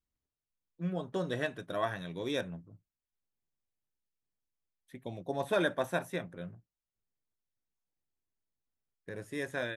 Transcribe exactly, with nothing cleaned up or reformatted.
Un montón de gente trabaja en el gobierno, pues. Sí, como, como suele pasar siempre, ¿no? Pero sí, esa,